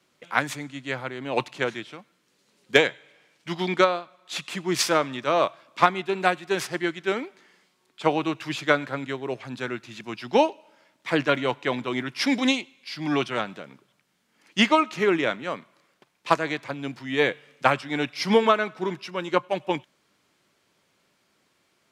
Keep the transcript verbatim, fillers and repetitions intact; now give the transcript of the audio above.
안 생기게 하려면 어떻게 해야 되죠? 네, 누군가 지키고 있어야 합니다. 밤이든 낮이든 새벽이든 적어도 두 시간 간격으로 환자를 뒤집어주고 팔다리, 어깨, 엉덩이를 충분히 주물러줘야 한다는 거예요. 이걸 게을리하면 바닥에 닿는 부위에 나중에는 주먹만한 고름주머니가 뻥뻥